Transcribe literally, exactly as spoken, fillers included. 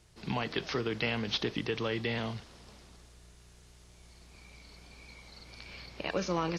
Might get further damaged if he did lay down. Yeah, it was the longest